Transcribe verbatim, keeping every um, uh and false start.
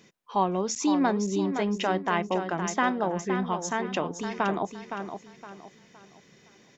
何老師問現正在大埔錦山路勸學生早啲返屋